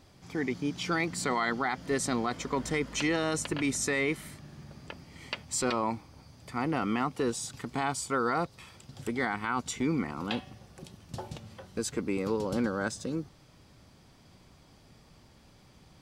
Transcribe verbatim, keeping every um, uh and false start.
through the heat shrink, so I wrapped this in electrical tape just to be safe. So, time to mount this capacitor up, figure out how to mount it. This could be a little interesting.